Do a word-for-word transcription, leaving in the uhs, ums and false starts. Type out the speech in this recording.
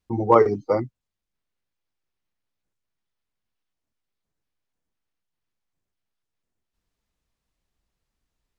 الموبايل، فاهم؟